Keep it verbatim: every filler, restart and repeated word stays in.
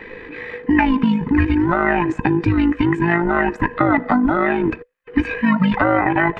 Maybe living lives and doing things in our lives that aren't aligned with who we are and our